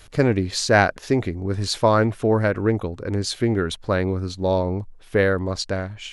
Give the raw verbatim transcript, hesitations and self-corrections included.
Kennedy sat thinking, with his fine forehead wrinkled and his fingers playing with his long, fair mustache.